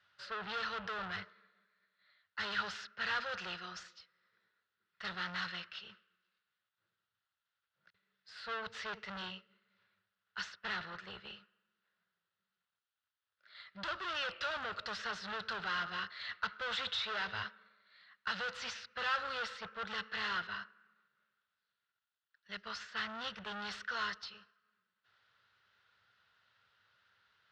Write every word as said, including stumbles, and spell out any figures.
sú v jeho dome a jeho spravodlivosť trvá na veky. Súcitný a spravodlivý. Dobre je tomu, kto sa zľutováva a požičiava a veci spravuje si podľa práva, lebo sa nikdy neskláti.